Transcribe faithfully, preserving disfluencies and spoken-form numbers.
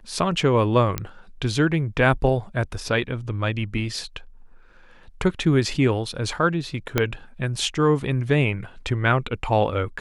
Sancho alone, deserting Dapple at the sight of the mighty beast, took to his heels as hard as he could, and strove in vain to mount a tall oak.